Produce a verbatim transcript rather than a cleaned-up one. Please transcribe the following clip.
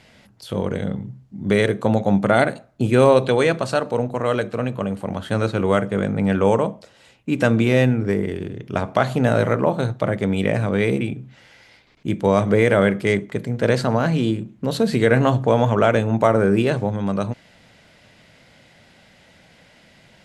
sobre ver cómo comprar. Y yo te voy a pasar por un correo electrónico la información de ese lugar que venden el oro y también de la página de relojes para que mires a ver y, y puedas ver a ver qué, qué te interesa más. Y no sé, si quieres nos podemos hablar en un par de días, vos me mandas un...